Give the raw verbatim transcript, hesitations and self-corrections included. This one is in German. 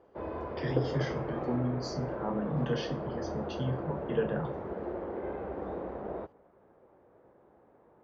Griechische Euromünzen haben ein unterschiedliches Motiv auf jeder der